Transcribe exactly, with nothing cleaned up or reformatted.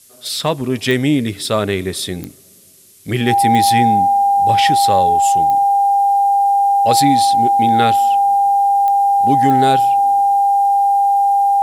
sabrı cemil ihsan eylesin. Milletimizin başı sağ olsun. Aziz müminler, bugünler